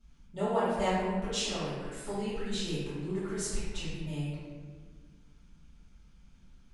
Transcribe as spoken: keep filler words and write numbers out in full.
No one of that group but Shirley could fully appreciate the ludicrous picture he made.